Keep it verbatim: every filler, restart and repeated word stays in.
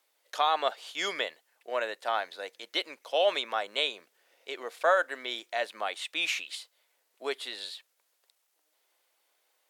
comma, human one of the times. Like, it didn't call me my name. It referred to me as my species, which is